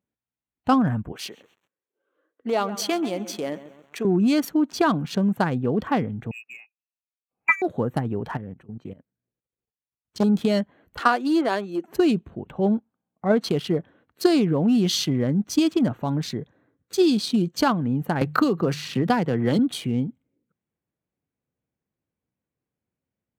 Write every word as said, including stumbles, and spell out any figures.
当然不是。两千年前，主耶稣降生在犹太人中间，生活在犹太人中间。今天他依然以最普通而且是最容易使人接近的方式，继续降临在各个时代的人群